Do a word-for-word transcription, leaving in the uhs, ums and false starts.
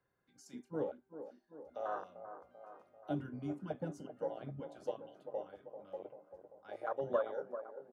You can see through it. Uh, underneath my pencil drawing, which is on multiply mode, I have a layer